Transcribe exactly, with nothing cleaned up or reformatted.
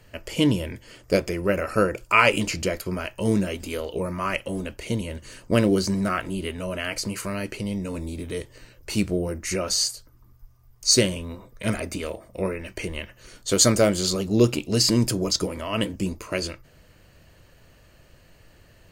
opinion that they read or heard, I interject with my own ideal or my own opinion when it was not needed. No one asked me for my opinion. No one needed it. People were just saying an ideal or an opinion. So sometimes it's like looking, listening to what's going on and being present.